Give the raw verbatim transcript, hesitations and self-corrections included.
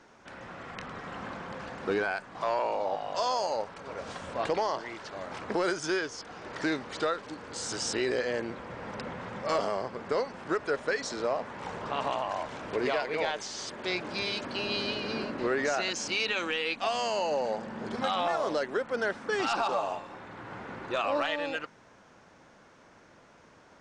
Look at that. Oh, oh. What a fucking Come on. retard. What is this? Dude, start Cecina and oh, don't rip their faces off. Oh, what do you yo, got we going? got spaghetti. What do you got? Cecina rig. Oh, look at oh. Melon, like ripping their faces oh. off. Yo, oh. right into the